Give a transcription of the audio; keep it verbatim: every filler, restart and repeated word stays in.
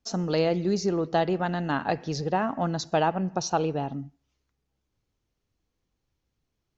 l'assemblea, Lluís i Lotari van anar a Aquisgrà, on esperaven passar l'hivern.